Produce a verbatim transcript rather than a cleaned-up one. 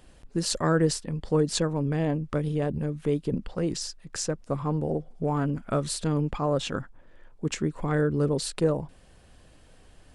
This artist employed several men, but he had no vacant place except the humble one of stone polisher, which required little skill.